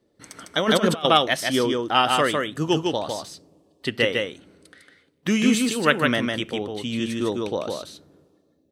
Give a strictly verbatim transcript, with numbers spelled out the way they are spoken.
I want to talk about S E O, uh, sorry, sorry, Google, Google Plus today. today. Do you, Do you still recommend people to use Google Plus?